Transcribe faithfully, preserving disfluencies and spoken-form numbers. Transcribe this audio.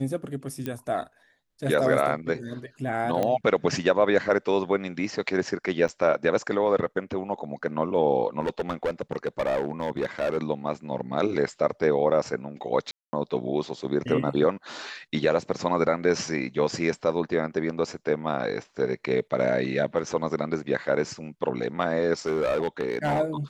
porque pues sí, ya está, ya Ya está es bastante grande. grande, No, claro. pero pues si ya va a viajar y todo es buen indicio, quiere decir que ya está. Ya ves que luego de repente uno como que no lo, no lo toma en cuenta porque para uno viajar es lo más normal, estarte horas en un coche, un autobús o subirte a un Sí. avión. Y ya las personas grandes, y yo sí he estado últimamente viendo ese tema, este, de que para ya personas grandes viajar es un problema, es eh, algo que no, Ah, no,